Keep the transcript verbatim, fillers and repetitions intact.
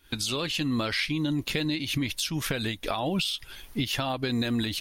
Mit solchen Maschinen kenne ich mich zufällig aus, ich habe nämlich